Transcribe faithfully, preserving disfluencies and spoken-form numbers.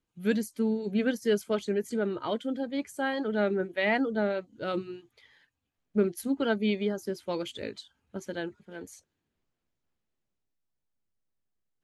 Würdest du, wie würdest du dir das vorstellen? Willst du lieber mit dem Auto unterwegs sein oder mit dem Van oder ähm, mit dem Zug oder wie, wie hast du dir das vorgestellt? Was wäre deine Präferenz?